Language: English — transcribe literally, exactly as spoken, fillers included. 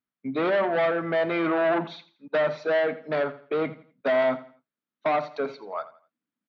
There were many routes, the sat nav picked the fastest one.